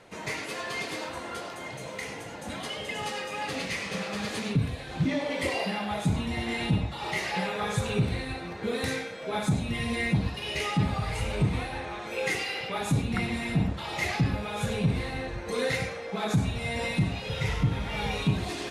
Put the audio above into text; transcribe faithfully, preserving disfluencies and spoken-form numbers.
Watch me.